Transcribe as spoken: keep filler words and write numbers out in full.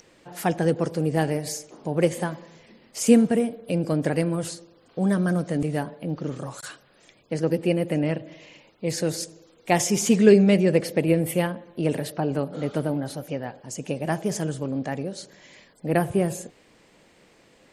falta de oportunidades, pobreza, siempre encontraremos una mano tendida en Cruz Roja. Es lo que tiene tener esos casi siglo y medio de experiencia y el respaldo de toda una sociedad. Así que gracias a los voluntarios, gracias